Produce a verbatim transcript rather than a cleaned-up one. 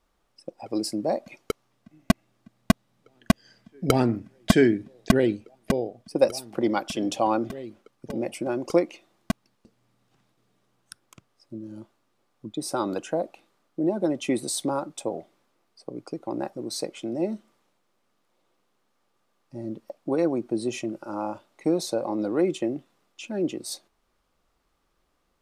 So have a listen back. One, two, three, four. So that's one, pretty much in time three, with the metronome click. So now we'll disarm the track. We're now going to choose the Smart tool. So we click on that little section there. And where we position our cursor on the region changes.